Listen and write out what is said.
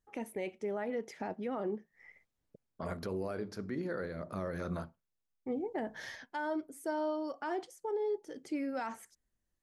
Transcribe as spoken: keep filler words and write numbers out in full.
podcast, Nick. Delighted to have you on. I'm delighted to be here, Ariadna. Yeah. Um, so I just wanted to ask